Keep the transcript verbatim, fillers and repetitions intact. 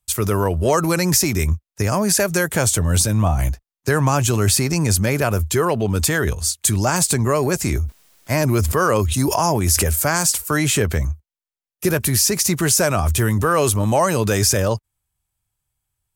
For their award-winning seating, they always have their customers in mind. Their modular seating is made out of durable materials to last and grow with you. And with Burrow, you always get fast, free shipping. Get up to sixty percent off during Burrow's Memorial Day sale